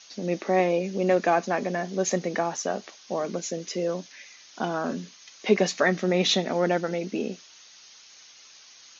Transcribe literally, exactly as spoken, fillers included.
When we pray, we know God's not going to listen to gossip or listen to um, pick us for information or whatever it may be.